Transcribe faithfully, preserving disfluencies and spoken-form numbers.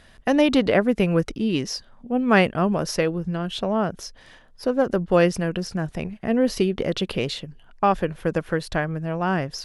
and they did everything with ease, one might almost say with nonchalance, so that the boys noticed nothing, and received education, often for the first time in their lives.